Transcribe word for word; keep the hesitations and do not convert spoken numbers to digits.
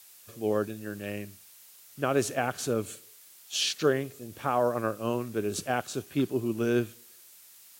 Lord, in your name, not as acts of strength and power on our own, but as acts of people who live